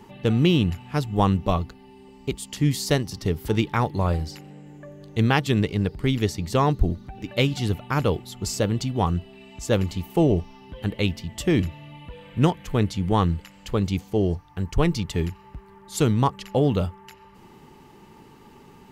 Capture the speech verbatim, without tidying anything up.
The mean has one bug: it's too sensitive for the outliers. Imagine that in the previous example, the ages of adults were seventy-one, seventy-four, and eighty-two, not twenty-one, twenty-four, and twenty-two, so much older.